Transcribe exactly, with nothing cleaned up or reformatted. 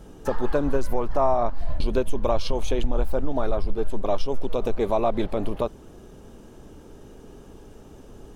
Să putem dezvolta județul Brașov, și aici mă refer numai la județul Brașov, cu toate că e valabil pentru toate